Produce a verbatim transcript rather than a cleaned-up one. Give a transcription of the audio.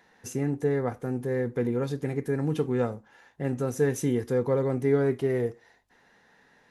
siente bastante peligroso y tienes que tener mucho cuidado. Entonces, sí, estoy de acuerdo contigo de que